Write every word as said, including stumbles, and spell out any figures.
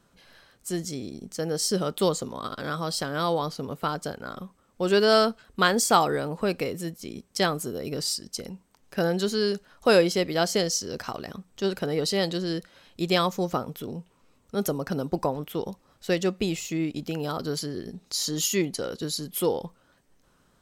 自己真的适合做什么啊，然后想要往什么发展啊，我觉得蛮少人会给自己这样子的一个时间，可能就是会有一些比较现实的考量，就是可能有些人就是一定要付房租，那怎么可能不工作，所以就必须一定要就是持续着就是做